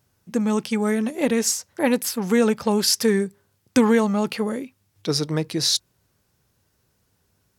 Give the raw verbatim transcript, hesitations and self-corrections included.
the Milky Way, and it is, and it's really close to the real Milky Way. Does it make you st-